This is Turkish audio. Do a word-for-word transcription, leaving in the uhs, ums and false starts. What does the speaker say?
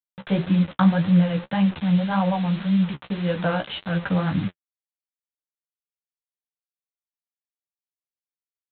dediğin ama dinlerekten kendini alamadığın bir tür ya da şarkı var mı?